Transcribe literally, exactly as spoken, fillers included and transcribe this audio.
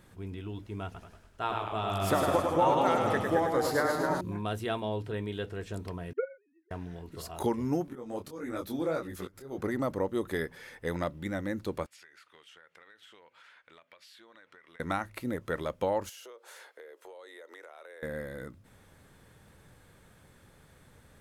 Quindi l'ultima tappa. Siamo, che quota siamo? Ma siamo oltre i milletrecento metri. Siamo molto alti. Connubio motore in natura, riflettevo prima proprio che è un abbinamento pazzesco, cioè attraverso la passione per le macchine, per la Porsche, eh, puoi ammirare... Eh,